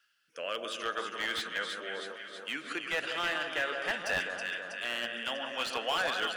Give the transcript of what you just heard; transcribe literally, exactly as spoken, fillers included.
thought it was a drug of abuse, and therefore you could get high on gabapentin, and no one was the wiser